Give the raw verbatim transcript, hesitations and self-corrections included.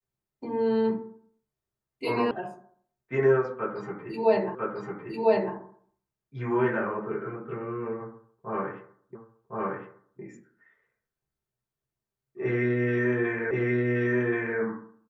Mm, tiene Oh, dos tiene dos patas, y okey, vuela, patas, y okey. vuela. Y vuela, otro otro ay, no, ay, listo. Eh, em